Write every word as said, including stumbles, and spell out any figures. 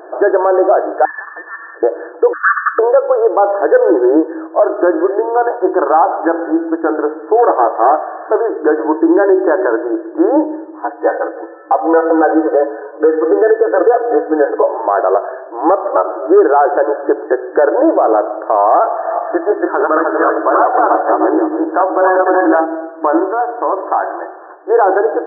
जज मानने का अधिकार है। तो बुड्ढिंगा को ये बात हजम नहीं हुई और गज बुड्ढिंगा ने एक रात जब भीष्मचंद्र सो रहा था तब इस गज बुड्ढिंगा ने क्या कर दी, इसकी हत्या कर दी। अब मैं सुनना दीजिए, गज बुड्ढिंगा ने क्या कर दिया, भीष्मचंद्र को मार डाला। मतलब ये राजधानी शिफ्ट करने वाला था, किसी से कब बनाया पंद्रह सौ साठ में ये राजधानी